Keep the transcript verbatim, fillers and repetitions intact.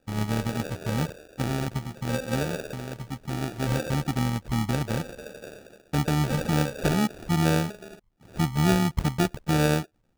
Produzent